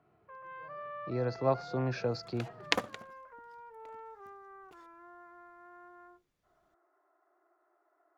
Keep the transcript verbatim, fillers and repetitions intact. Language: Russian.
Ярослав Сумишевский.